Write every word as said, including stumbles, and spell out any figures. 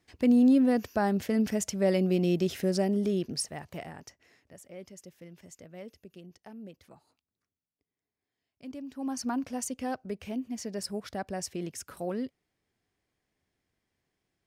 Benigni wird beim Filmfestival in Venedig für sein Lebenswerk geehrt. Das älteste Filmfest der Welt beginnt am Mittwoch. In dem Thomas-Mann-Klassiker Bekenntnisse des Hochstaplers Felix Krull